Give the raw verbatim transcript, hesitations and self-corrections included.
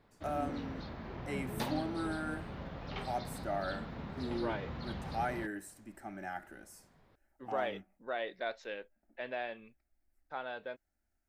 Um, a former pop star who right. retires to become an actress. Right, um, right, that's it. And then kind of then